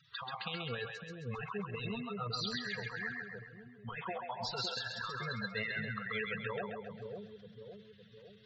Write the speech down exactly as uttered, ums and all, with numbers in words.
talking with Michael Bingham of Spiritual Group. Michael also spent time in the band Creative Adult.